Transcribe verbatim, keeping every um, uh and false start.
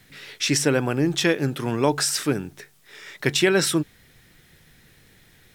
și să le mănânce într-un loc sfânt, căci ele sunt